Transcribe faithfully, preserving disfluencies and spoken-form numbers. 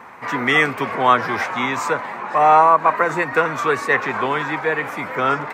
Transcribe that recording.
com a justiça, apresentando suas certidões e verificando